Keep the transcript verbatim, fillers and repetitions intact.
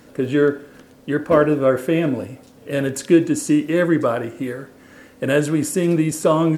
because you're, you're part of our family. And it's good to see everybody here. And as we sing these songs